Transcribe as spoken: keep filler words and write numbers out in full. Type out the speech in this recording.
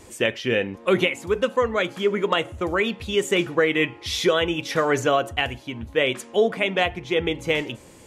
section. Okay, so with the front right here, we got my three P S A graded shiny Charizards out of Hidden Fates. All came back at Gen Mint ten.